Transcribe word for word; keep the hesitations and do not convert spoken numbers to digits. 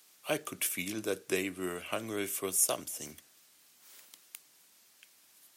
I could feel that they were hungry for something.